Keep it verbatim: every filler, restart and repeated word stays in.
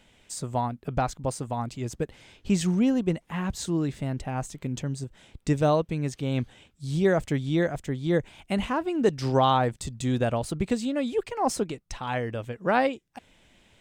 savant, a basketball savant he is, but he's really been absolutely fantastic in terms of developing his game year after year after year and having the drive to do that also, because, you know, you can also get tired of it, right?